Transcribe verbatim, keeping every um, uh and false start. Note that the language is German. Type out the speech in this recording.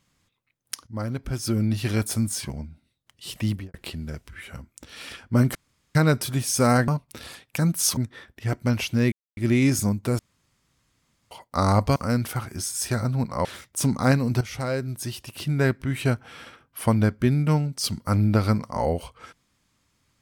Meine persönliche Rezension. Ich liebe ja Kinderbücher. Man kann natürlich sagen, ganz die hat man schnell gelesen und das, aber einfach ist es ja nun auch. Zum einen unterscheiden sich die Kinderbücher von der Bindung, zum anderen auch